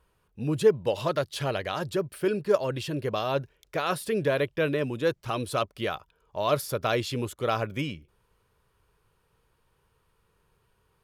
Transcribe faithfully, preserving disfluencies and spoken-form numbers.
مجھے بہت اچھا لگا جب فلم کے آڈیشن کے بعد کاسٹنگ ڈائریکٹر نے مجھے تھمبس اپ کیا اور ستائشی مسکراہٹ دی۔